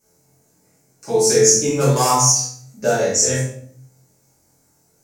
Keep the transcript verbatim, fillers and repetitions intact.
Paul says, in the last days.